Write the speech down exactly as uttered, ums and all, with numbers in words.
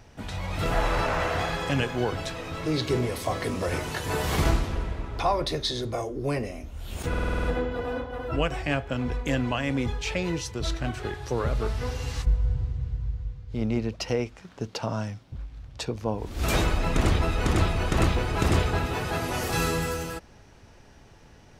And it worked. Please give me a fucking break. Politics is about winning. What happened in Miami changed this country forever. You need to take the time to vote.